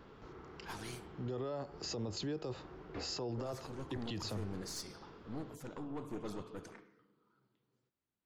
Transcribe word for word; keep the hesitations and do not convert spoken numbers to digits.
Гора самоцветов, солдат и птица.